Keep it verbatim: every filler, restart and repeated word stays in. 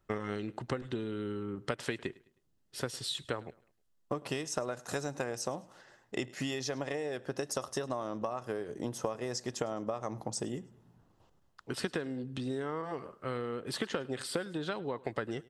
euh, une coupole de pâte feuilletée. Ça, c'est super bon. Ok, ça a l'air très intéressant. Et puis, j'aimerais peut-être sortir dans un bar euh, une soirée. Est-ce que tu as un bar à me conseiller? Est-ce que tu aimes bien... euh, Est-ce que tu vas venir seul déjà ou accompagné?